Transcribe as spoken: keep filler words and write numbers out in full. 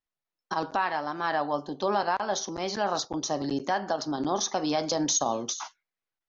El pare, la mare o el tutor legal assumeix la responsabilitat dels menors que viatgen sols.